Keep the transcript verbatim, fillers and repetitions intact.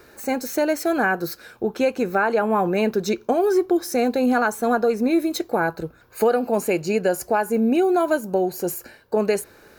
sendo selecionados, o que equivale a um aumento de onze por cento em relação a dois mil e vinte e quatro. Foram concedidas quase mil novas bolsas, com destaque